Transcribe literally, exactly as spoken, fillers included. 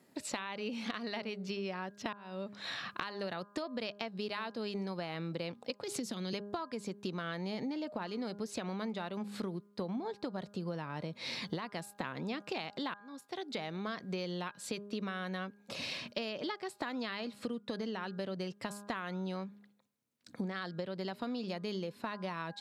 Sari alla regia, ciao. Allora, ottobre è virato in novembre e queste sono le poche settimane nelle quali noi possiamo mangiare un frutto molto particolare, la castagna, che è la nostra gemma della settimana. E la castagna è il frutto dell'albero del castagno, un albero della famiglia delle fagacee